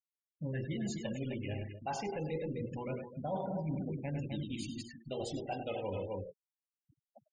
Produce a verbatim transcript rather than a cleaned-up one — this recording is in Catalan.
L'agència Emilia va ser també l'inventora d'altres importants edificis de la ciutat de Roma.